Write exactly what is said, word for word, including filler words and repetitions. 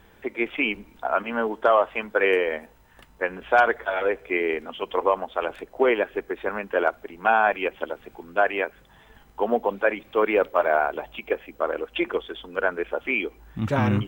Que sí, a mí me gustaba siempre pensar cada vez que nosotros vamos a las escuelas, especialmente a las primarias, a las secundarias, cómo contar historia para las chicas y para los chicos, es un gran desafío. Claro. Y